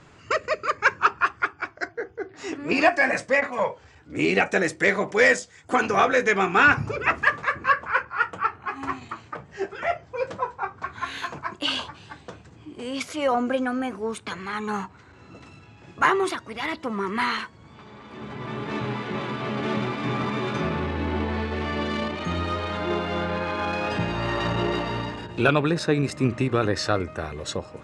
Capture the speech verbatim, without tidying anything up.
Mírate al espejo. Mírate al espejo, pues, cuando hables de mamá. Ese hombre no me gusta, mano. Vamos a cuidar a tu mamá. La nobleza instintiva le salta a los ojos.